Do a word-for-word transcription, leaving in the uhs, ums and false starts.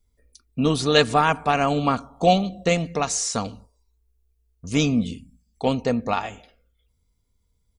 nos levar para uma contemplação. Vinde, contemplai.